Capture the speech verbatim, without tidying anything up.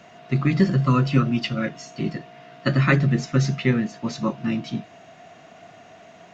The Greatest Authority on Meteorites stated that the height of its first appearance was about ninety.